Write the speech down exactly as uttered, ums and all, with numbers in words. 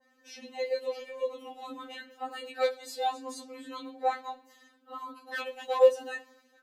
Считайте тоже его в другой момент, она никак не связана с определенным браком, который мне дал задать.